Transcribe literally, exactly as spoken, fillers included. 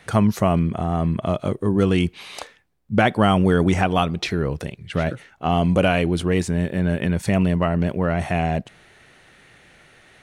come from um, a, a really background where we had a lot of material things, right? Sure. Um, but I was raised in a, in a in a family environment where I had